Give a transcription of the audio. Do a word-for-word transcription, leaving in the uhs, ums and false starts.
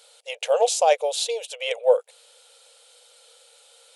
The eternal cycle seems to be at work.